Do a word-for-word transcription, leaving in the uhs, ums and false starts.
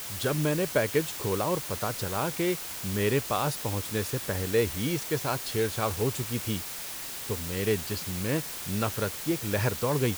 جب میں نے پیکیج کھولا اور پتہ چلا کہ میرے پاس پہنچنے سے پہلے ہی اس کے ساتھ چھیڑ چھاڑ ہو چکی تھی تو میرے جسم میں نفرت کی ایک لہر دوڑ گئی۔